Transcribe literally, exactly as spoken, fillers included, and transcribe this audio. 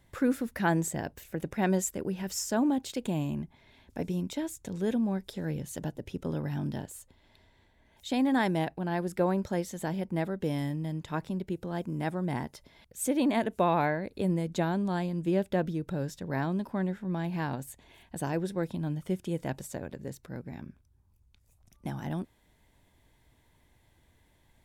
proof of concept for the premise that we have so much to gain by being just a little more curious about the people around us. Shane and I met when I was going places I had never been and talking to people I'd never met, sitting at a bar in the John Lyon V F W post around the corner from my house as I was working on the fiftieth episode of this program. Now, I don't